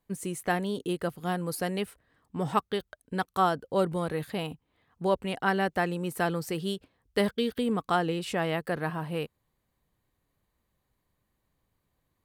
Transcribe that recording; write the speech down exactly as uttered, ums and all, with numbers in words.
سیستانی ایک افغان مصنف، محقق، نقاد اور مورخ ہیں وہ اپنے اعلیٰ تعلیمی سالوں سے ہی تحقیقی مقالے شائع کر رہا ہے ۔